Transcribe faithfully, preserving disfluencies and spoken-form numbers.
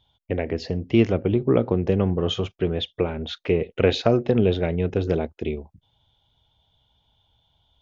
En aquest sentit, la pel·lícula conté nombrosos primers plans que ressalten les ganyotes de l'actriu.